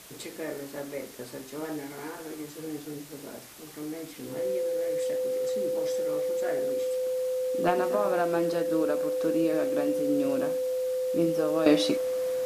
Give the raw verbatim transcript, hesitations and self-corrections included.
Чекаємо Бетта, Giovanna Ronaldo, che sono trovato naturalmente il marito, questa cosa, si possono usare questo. Da una povera mangiatura portoria a gran signora, vinzo voi